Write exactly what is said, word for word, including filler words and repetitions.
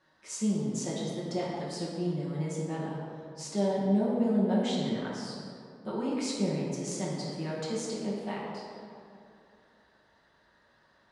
Scenes such as the death of Zerbino and Isabella stir no real emotion in us, but we experience a sense of the artistic effect.